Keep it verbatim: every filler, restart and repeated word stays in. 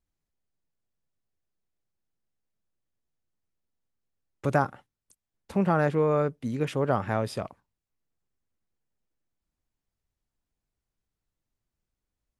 不大，通常来说比一个手掌还要小。